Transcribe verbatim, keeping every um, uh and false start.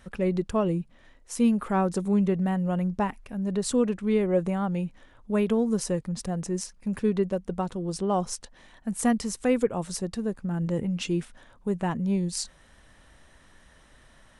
Barclay de Tolly, seeing crowds of wounded men running back and the disordered rear of the army, weighed all the circumstances, concluded that the battle was lost, and sent his favourite officer to the commander-in-chief with that news.